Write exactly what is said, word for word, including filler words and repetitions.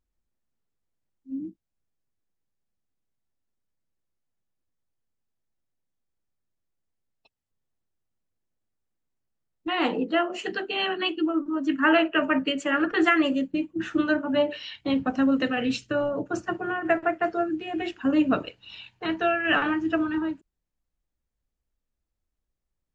হুম। হ্যাঁ, এটা অবশ্য তোকে মানে কি বলবো যে ভালো একটা অফার দিয়েছে। আমরা তো জানি যে তুই খুব সুন্দরভাবে আহ, কথা বলতে পারিস, তো উপস্থাপনার ব্যাপারটা তোর দিয়ে বেশ ভালোই হবে। আহ, তোর আমার যেটা মনে হয়